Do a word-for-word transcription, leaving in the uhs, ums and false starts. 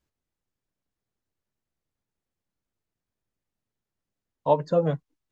Abi tabii.